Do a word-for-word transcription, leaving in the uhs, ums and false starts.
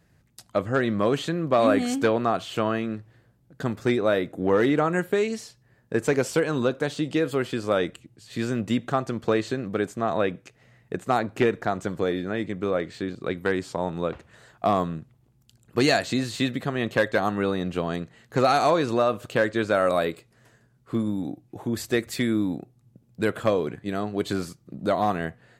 of her emotion, but like mm-hmm. still not showing complete like worried on her face. It's like a certain look that she gives where she's like she's in deep contemplation, but it's not like it's not good contemplation. You know, you can be like she's like very solemn look. Um, but yeah, she's she's becoming a character I'm really enjoying because I always love characters that are like who who stick to their code, you know, which is their honor.